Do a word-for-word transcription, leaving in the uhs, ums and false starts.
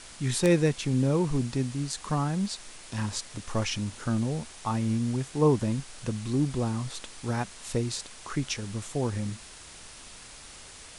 "You say that you know who did these crimes?" asked the Prussian colonel, eyeing with loathing the blue-bloused, rat-faced creature before him.